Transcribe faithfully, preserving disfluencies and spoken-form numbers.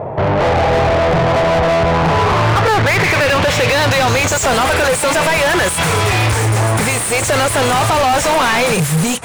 Aproveita que o verão está chegando e aumente a sua nova coleção de Havaianas. Visite a nossa nova loja online.